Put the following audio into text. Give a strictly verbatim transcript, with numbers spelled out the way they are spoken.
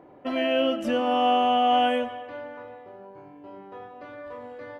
will die.